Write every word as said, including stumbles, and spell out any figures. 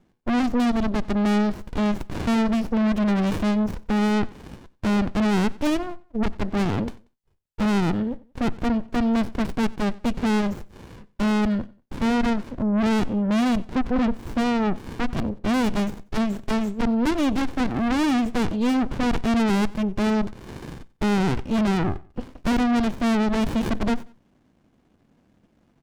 One thing I love about the most is how these newer generations are um, interacting with the brand um, from, from this perspective, because um, part of what made Purple so fucking big is, is, is the many different ways that you could interact and build, uh, you know, I don't want to say a relationship, but